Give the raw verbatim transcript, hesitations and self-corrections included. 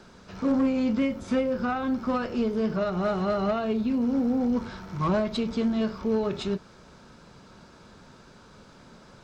Вийде циганко із гаю, бачить не хочу.